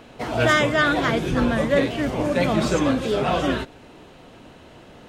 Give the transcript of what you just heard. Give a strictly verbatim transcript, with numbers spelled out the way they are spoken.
再让孩子们认识不同性别制。